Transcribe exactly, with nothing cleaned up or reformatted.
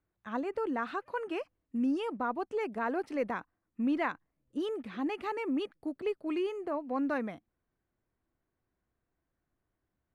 ᱟᱞᱮ ᱫᱚ ᱞᱟᱦᱟ ᱠᱷᱚᱱ ᱜᱮ ᱱᱤᱭᱟᱹ ᱵᱟᱵᱚᱫ ᱞᱮ ᱜᱟᱞᱚᱪ ᱞᱮᱫᱟ ᱾ ᱢᱤᱨᱟ, ᱤᱧ ᱜᱷᱟᱱᱮ ᱜᱷᱟᱱᱮ ᱢᱤᱫ ᱠᱩᱠᱞᱤ ᱠᱩᱞᱤᱭᱤᱧ ᱫᱚ ᱵᱚᱱᱫᱚᱭ ᱢᱮ ᱾